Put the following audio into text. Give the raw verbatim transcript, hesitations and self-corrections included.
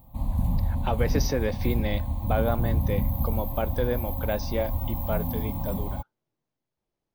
A veces se define, vagamente, como parte democracia y parte dictadura.